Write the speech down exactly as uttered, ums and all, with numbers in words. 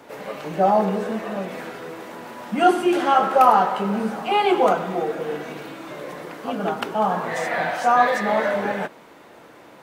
Y'all listen close. You'll see how God can use anyone who obeys you, even a farmer from Charlotte, North Carolina.